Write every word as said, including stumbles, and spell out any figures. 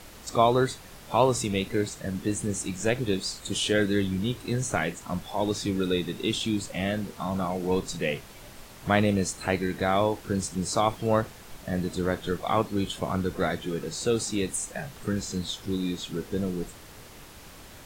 scholars, policymakers, and business executives to share their unique insights on policy-related issues and on our world today. My name is Tiger Gao, Princeton sophomore, and the Director of Outreach for Undergraduate Associates at Princeton's Julius Rabinowitz